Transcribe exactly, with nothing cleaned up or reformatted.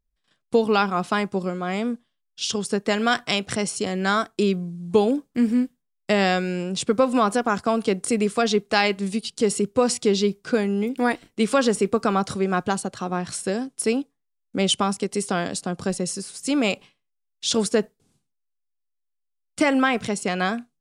pour leur enfant et pour eux-mêmes. Je trouve ça tellement impressionnant et beau. Mm-hmm. Euh, je peux pas vous mentir, par contre, que, tu sais, des fois, j'ai peut-être vu que c'est pas ce que j'ai connu. Ouais. Des fois, je sais pas comment trouver ma place à travers ça, tu sais. Mais je pense que, tu sais, c'est un, c'est un processus aussi. Mais je trouve ça tellement impressionnant